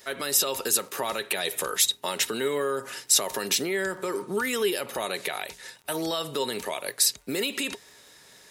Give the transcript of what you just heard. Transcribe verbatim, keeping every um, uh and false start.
I describe myself as a product guy first. Entrepreneur, software engineer, but really a product guy. I love building products. Many people